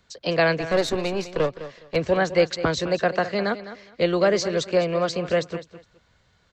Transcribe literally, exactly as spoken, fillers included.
en garantizar el suministro en zonas de expansión de Cartagena, en lugares en los que hay nuevas infraestructuras